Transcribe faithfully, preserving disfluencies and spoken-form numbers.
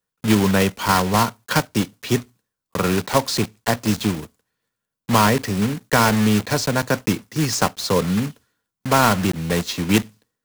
อยู่ในภาวะคติพิษหรือ toxic attitude หมายถึงการมีทัศนคติที่สับสนบ้าบิ่นในชีวิต